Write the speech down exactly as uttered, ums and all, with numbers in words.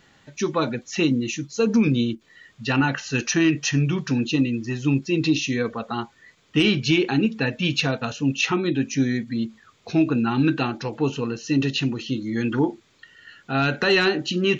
juba ga tse ni shu tsadu ni janak se chen chindu chungchen in zezung zinti shiyo pata de je anita di cha ga sung chame do chubi khong nam da tropo so le sente chimbo hi yendu ta ya ji ni